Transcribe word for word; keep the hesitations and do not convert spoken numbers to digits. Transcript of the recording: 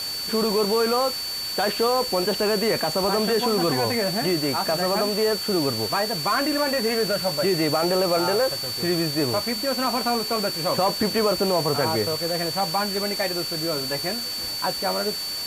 শুরু করবো হইলো চারশো পঞ্চাশ টাকা দিয়ে কাঁচা বাদাম দিয়ে শুরু করবো। জি জি কাঁচা বাদাম দিয়ে শুরু করবো। বান্ডিল বান্ডিল থ্রি পিস সব। জি জি বান্ডেলে বান্ডেলে থ্রি পিস দেব। সব পঞ্চাশ পার্সেন্ট অফার থাকবে চলবে সব। সব পঞ্চাশ পার্সেন্ট অফার থাকবে। ওকে দেখেন সব বান্ডিল বান্ডিল কাটে দিচ্ছে ভিউয়ার্স দেখেন। আজকে আমরা